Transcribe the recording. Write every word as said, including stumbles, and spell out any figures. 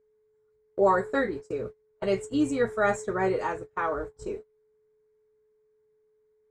or thirty-two, and it's easier for us to write it as a power of two.